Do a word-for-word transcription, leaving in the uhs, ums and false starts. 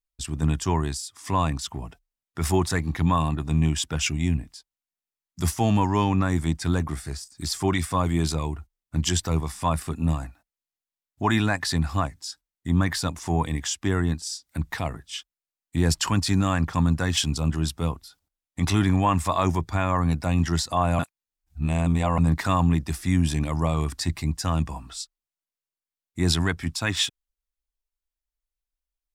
with the notorious Flying Squad before taking command of the new special unit. The former Royal Navy telegraphist is forty-five years old and just over five foot nine. What he lacks in height, he makes up for in experience and courage. He has twenty-nine commendations under his belt, including one for overpowering a dangerous I R and then calmly defusing a row of ticking time bombs. He has a reputation